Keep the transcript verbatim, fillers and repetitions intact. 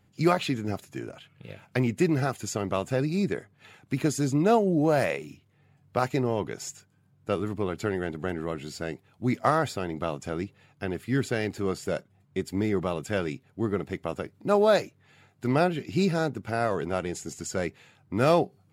You actually didn't have to do that. Yeah. And you didn't have to sign Balotelli either, because there's no way back in August that Liverpool are turning around to Brendan Rodgers and saying, we are signing Balotelli, and if you're saying to us that it's me or Balotelli, we're going to pick Balotelli. No way. The manager, he had the power in that instance to say, no,